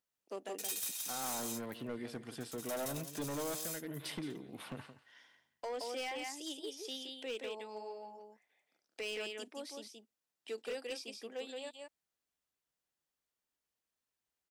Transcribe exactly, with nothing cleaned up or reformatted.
Total. Ah, y me imagino que ese proceso claramente no lo va a hacer acá en Chile. O sea, sí, sí, pero... Pero, pero tipo, si, yo creo que si tú lo llevas...